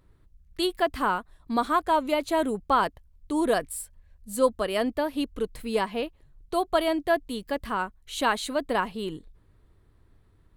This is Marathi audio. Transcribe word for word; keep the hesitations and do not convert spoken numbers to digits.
ती कथा महाकाव्याच्या रूपात तू रच, जोपर्यंत ही पृथ्वी आहे, तोपर्यंत ती कथा शाश्वत राहील.